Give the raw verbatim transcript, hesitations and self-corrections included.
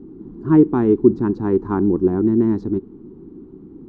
ให้ไปคุณชาญชัยทานหมดแล้วแน่ๆใช่ไหม